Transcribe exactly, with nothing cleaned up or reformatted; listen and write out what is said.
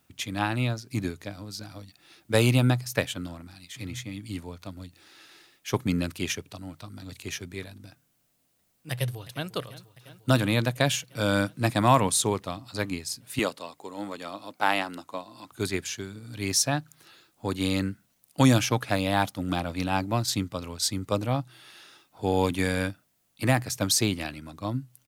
csinálni, az idő kell hozzá, hogy beírjam meg, ez teljesen normális. Én is így voltam, hogy sok mindent később tanultam meg, vagy később éredbe. Neked volt mentorod? Nagyon érdekes. Nekem arról szólt az egész fiatalkorom, vagy a, a pályámnak a, a középső része, hogy én olyan sok helyen jártunk már a világban, színpadról színpadra, hogy én elkezdtem szégyelni magam,